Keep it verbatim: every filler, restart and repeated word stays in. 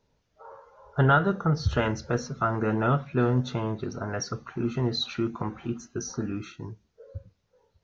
Another constraint specifying that no fluent changes unless occlusion is true completes this solution.